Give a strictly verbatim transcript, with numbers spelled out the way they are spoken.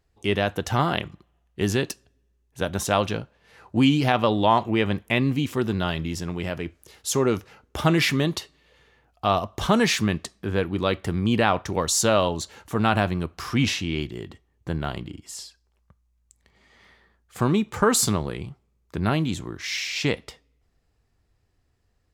it at the time. Is it? Is that nostalgia? We have a long, we have an envy for the nineties, and we have a sort of punishment, a uh, punishment that we like to mete out to ourselves for not having appreciated the nineties. For me personally, the nineties were shit.